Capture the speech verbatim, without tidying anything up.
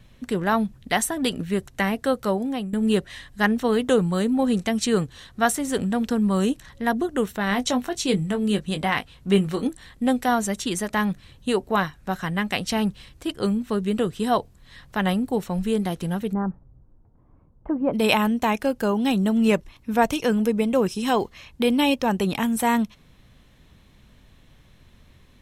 Cửu Long đã xác định việc tái cơ cấu ngành nông nghiệp gắn với đổi mới mô hình tăng trưởng và xây dựng nông thôn mới là bước đột phá trong phát triển nông nghiệp hiện đại, bền vững, nâng cao giá trị gia tăng, hiệu quả và khả năng cạnh tranh, thích ứng với biến đổi khí hậu. Phản ánh của phóng viên Đài Tiếng nói Việt Nam. Thực hiện đề án tái cơ cấu ngành nông nghiệp và thích ứng với biến đổi khí hậu, đến nay toàn tỉnh An Giang